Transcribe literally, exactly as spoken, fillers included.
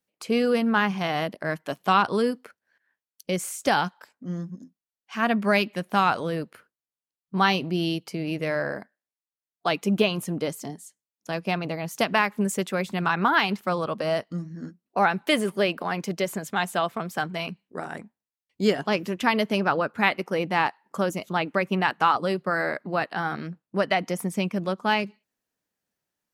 too in my head, or if the thought loop is stuck, mm-hmm. how to break the thought loop might be to either like to gain some distance. It's like, okay, I'm either going to step back from the situation in my mind for a little bit, mm-hmm. or I'm physically going to distance myself from something. Right. Yeah. Like to trying to think about what practically that closing, like breaking that thought loop, or what um what that distancing could look like.